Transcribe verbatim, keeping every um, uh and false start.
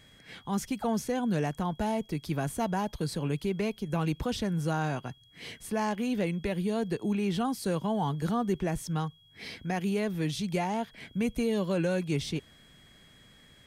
En ce qui concerne la tempête qui va s'abattre sur le Québec dans les prochaines heures, cela arrive à une période où les gens seront en grand déplacement. Marie-Ève Giguère, météorologue chez